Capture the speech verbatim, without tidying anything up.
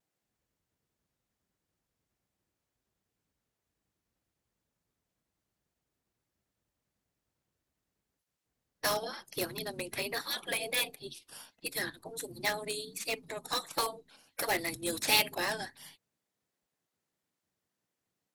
Đâu á, kiểu như là mình thấy nó hot lên ấy thì thi thoảng cũng rủ nhau đi xem nó hot không. Các bạn là nhiều trend quá rồi.